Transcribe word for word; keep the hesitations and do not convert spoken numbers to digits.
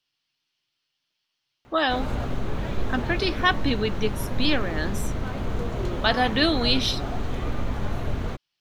Well, I'm pretty happy with the experience, but I do wish